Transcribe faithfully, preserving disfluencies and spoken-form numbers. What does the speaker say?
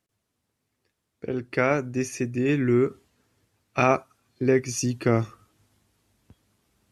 Pelka décédé le à Łęczyca.